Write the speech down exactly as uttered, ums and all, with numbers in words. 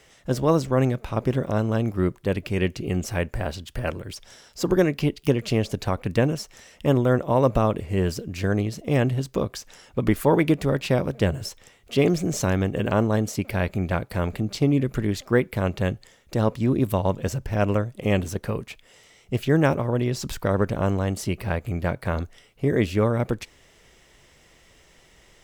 as well as running a popular online group dedicated to Inside Passage paddlers. So we're going to get a chance to talk to Dennis and learn all about his journeys and his books. But before we get to our chat with Dennis, James and Simon at online sea kayaking dot com continue to produce great content to help you evolve as a paddler and as a coach. If you're not already a subscriber to online sea kayaking dot com, here is your opportunity.